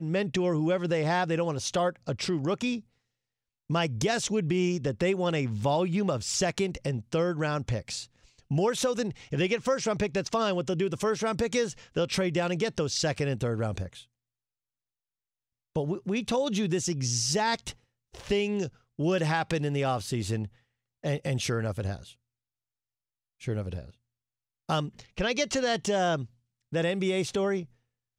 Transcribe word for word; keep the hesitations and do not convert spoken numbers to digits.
mentor whoever they have. They don't want to start a true rookie. My guess would be that they want a volume of second and third round picks. More so than if they get first round pick, that's fine. What they'll do with the first round pick is they'll trade down and get those second and third round picks. But we, we told you this exact thing would happen in the offseason, and, and sure enough, it has. Sure enough, it has. Um, can I get to that um, that N B A story?